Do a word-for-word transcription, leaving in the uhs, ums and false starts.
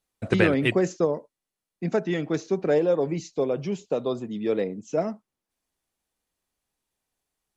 Io in questo, infatti io in questo trailer ho visto la giusta dose di violenza,